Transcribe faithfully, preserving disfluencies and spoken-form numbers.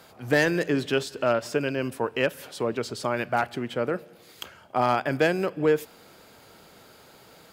Then is just a synonym for if, so I just assign it back to each other. Uh, and then with